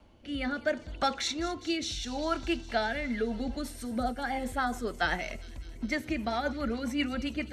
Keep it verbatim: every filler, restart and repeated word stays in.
कि यहाँ पर पक्षियों के शोर के कारण लोगों को सुबह का एहसास होता है, जिसके बाद वो रोजी रोटी की